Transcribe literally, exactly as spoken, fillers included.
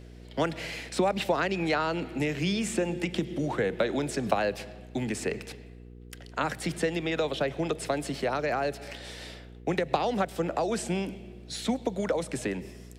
Und so habe ich vor einigen Jahren eine riesen dicke Buche bei uns im Wald umgesägt. achtzig Zentimeter, wahrscheinlich hundertzwanzig Jahre alt. Und der Baum hat von außen super gut ausgesehen.